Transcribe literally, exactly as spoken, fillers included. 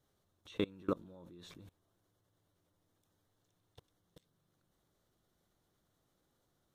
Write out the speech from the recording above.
change a lot more, obviously.